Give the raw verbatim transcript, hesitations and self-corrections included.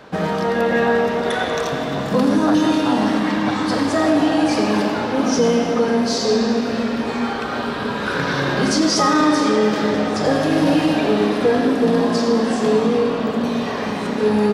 这一